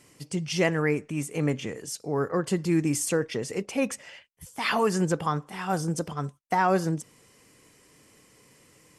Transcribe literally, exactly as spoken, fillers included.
to generate these images or or to do these searches. It takes thousands upon thousands upon thousands